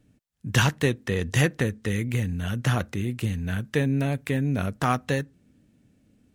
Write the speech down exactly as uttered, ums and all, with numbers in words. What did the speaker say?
Dhatete, dhetete, gena, dhati, gena, tena, kena, tatet.